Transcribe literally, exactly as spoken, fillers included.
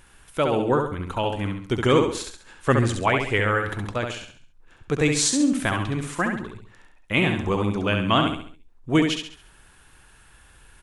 Fellow workmen called him the Ghost from his white hair and complexion, but they soon found him friendly and willing to lend money, which